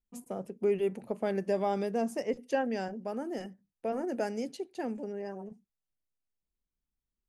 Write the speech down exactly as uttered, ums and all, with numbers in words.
artık böyle bu kafayla devam ederse edeceğim yani. Bana ne? Bana ne? Ben niye çekeceğim bunu yani?